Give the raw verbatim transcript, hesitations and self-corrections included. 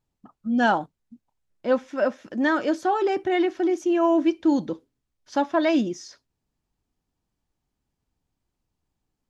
Não, eu, f- eu f- não, eu só olhei para ele e falei assim, eu ouvi tudo. Só falei isso.